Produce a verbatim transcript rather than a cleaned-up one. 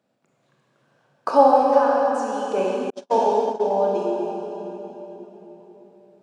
慨嘆自己錯過了